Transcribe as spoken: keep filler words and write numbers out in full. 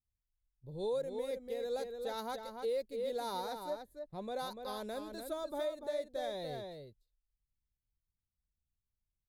भोर में केरलक चाहक एक गिलास हमरा आनंद सँ भरि दैत अछि।